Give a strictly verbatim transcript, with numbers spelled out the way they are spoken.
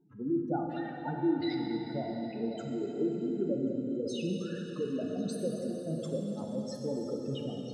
L'état à gauche des femmes ont tout le revenu de la mobilisation, comme l'a constaté Antoine Arès dans le cortège maritime.